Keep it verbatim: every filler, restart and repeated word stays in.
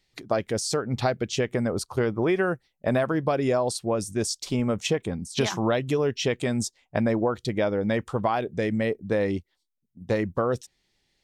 like a certain type of chicken that was clearly the leader, and everybody else was this team of chickens, just yeah. regular chickens, and they worked together and they provided, they made, they, they birthed